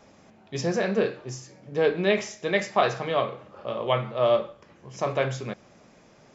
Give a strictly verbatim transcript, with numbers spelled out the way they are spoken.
it hasn't ended is the next the next part is coming out uh one uh sometime soon